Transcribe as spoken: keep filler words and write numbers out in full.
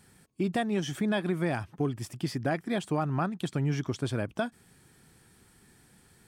Ήταν η Ιωσήφινα Γρυβαία, πολιτιστική συντάκτρια στο One Man και στο News είκοσι τέσσερα επτά.